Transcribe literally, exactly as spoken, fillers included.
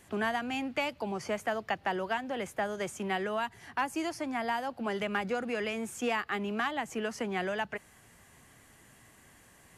Afortunadamente, como se ha estado catalogando, el estado de Sinaloa ha sido señalado como el de mayor violencia animal, así lo señaló la presidenta.